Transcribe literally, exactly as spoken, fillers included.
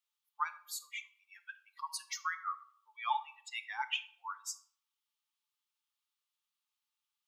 threat of social media, but it becomes a trigger where we all need to take action more is